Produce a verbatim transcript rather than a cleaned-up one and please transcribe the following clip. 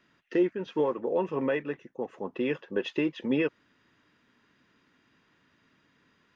Tevens worden we onvermijdelijk geconfronteerd met steeds meer